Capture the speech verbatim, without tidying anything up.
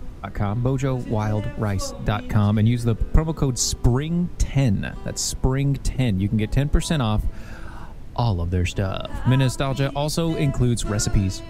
dot com, mojo wild rice dot com, and use the promo code spring ten. That's spring ten. You can get ten percent off all of their stuff. Mint Nostalgia also includes recipes,